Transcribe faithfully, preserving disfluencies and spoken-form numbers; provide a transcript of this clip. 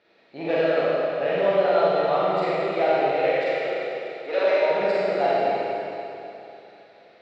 ఈ ఘటనలో రెండు వందల నలభై మామిడి చెట్లు, యాభై నేరేడు చెట్లు, ఇరవై కొబ్బరి చెట్లు కాలిపోయాయి.